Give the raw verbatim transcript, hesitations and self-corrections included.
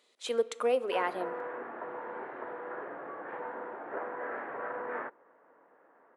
She looked gravely at him.